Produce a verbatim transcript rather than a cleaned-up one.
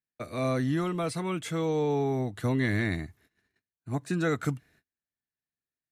어, 이월 말 삼월 초경에 확진자가 급